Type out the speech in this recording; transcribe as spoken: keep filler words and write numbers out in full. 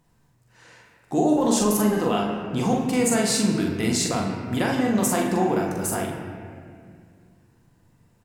ご応募の詳細などは日本経済新聞電子版未来面のサイトをご覧ください。